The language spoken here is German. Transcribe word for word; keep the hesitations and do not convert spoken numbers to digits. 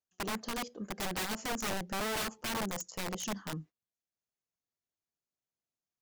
Spielunterricht und begann daraufhin seine Bühnenlaufbahn im westfälischen Hamm.